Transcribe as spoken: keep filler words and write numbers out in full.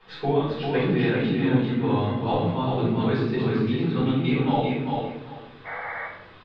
sprechen wir ja nicht nur über Raumfahrt und neues Technologien, sondern eben auch